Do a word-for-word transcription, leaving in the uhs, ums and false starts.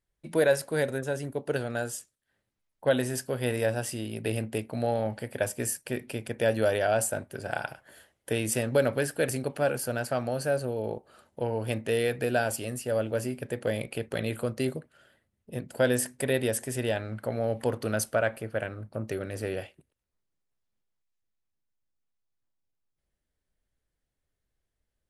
Si pudieras escoger de esas cinco personas, ¿cuáles escogerías así de gente como que creas que, es, que, que, que te ayudaría bastante? O sea, te dicen, bueno, puedes escoger cinco personas famosas o, o gente de la ciencia o algo así que te pueden, que pueden ir contigo. Eh, ¿Cuáles creerías que serían como oportunas para que fueran contigo en ese viaje?